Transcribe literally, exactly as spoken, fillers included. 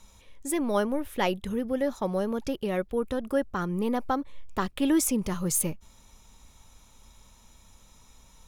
যে মই মোৰ ফ্লাইট ধৰিবলৈ সময়মতে এয়াৰপোৰ্টত গৈ পাম নে নাপাম তাকে লৈ চিন্তা হৈছে।